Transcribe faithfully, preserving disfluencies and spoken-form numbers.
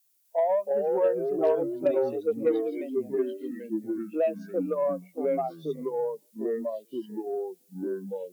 all his works in all places of his dominion. Bless the Lord, O my soul.